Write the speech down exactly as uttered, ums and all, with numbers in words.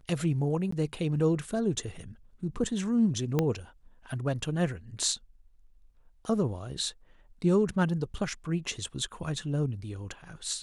Every morning there came an old fellow to him, who put his rooms in order, and went on errands. Otherwise, the old man in the plush breeches was quite alone in the old house.